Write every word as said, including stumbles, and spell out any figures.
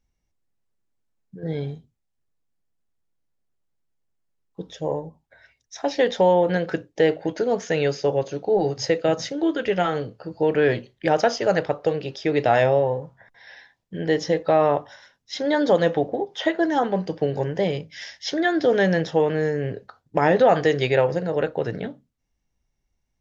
네, 그쵸. 사실 저는 그때 고등학생이었어가지고, 제가 친구들이랑 그거를 야자 시간에 봤던 게 기억이 나요. 근데 제가 십 년 전에 보고, 최근에 한 번 또 본 건데, 십 년 전에는 저는 말도 안 되는 얘기라고 생각을 했거든요.